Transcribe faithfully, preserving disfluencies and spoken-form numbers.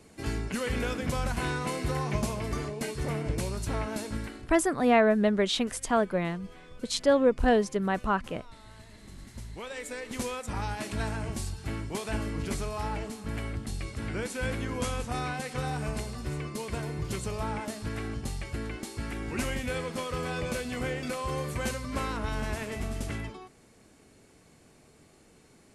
You ain't nothing but a hound dog, crying all the time. Presently I remembered Shink's telegram, which still reposed in my pocket. Well, they said you was high class. Well, that was just a lie. They said you was high class. Well, that was just a lie. Well, you ain't never caught a rabbit and you ain't no friend of mine.